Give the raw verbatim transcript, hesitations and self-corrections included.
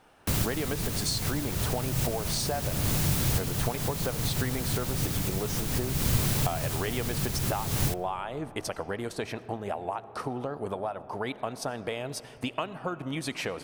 Radio Misfits is streaming twenty-four seven. There's a twenty-four seven streaming service that you can listen to uh, at radio misfits dot live. It's like a radio station, only a lot cooler, with a lot of great unsigned bands. The Unheard Music Show is